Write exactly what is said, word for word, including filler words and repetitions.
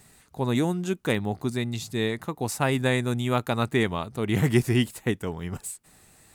このよんじゅっかい目前にして過去最大のにわかなテーマ取り上げていきたいと思います。